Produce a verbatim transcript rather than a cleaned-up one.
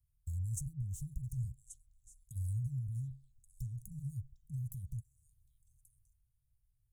മാനേജറെ ഭീഷണിപ്പെടുത്തുന്നു. അയാളുടെ മുറിയിൽ തോക്കുണ്ടെന്ന് ഞാൻ കേട്ടു.